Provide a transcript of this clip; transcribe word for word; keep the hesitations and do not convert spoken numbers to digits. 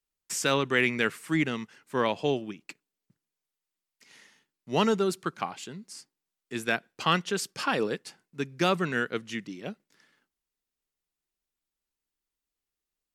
celebrating their freedom for a whole week. One of those precautions is that Pontius Pilate, the governor of Judea,